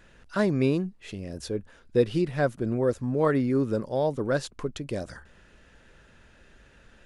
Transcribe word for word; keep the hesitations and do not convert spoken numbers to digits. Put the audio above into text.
"I mean," she answered, "that he'd have been worth more to you than all the rest put together."